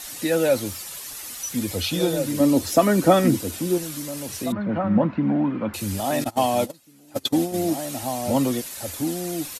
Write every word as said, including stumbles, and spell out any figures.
also viele verschiedene, die man noch sammeln kann. Verschiedene, die man noch sammeln kann. Monty Moose oder King Lionheart, Tattoo, Mondo Tattoo.